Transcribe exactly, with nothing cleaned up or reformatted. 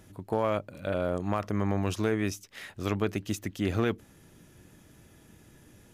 КОКОА матимемо можливість зробити якийсь такий глиб